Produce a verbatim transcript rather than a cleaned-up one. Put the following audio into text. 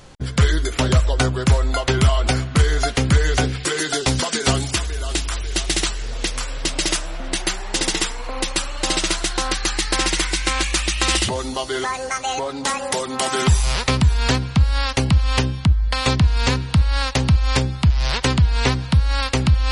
Blaze the fire, come make we burn Babylon. Blaze it, blaze it, blaze it, Babylon, Babylon. Burn Babylon, burn, burn Babylon.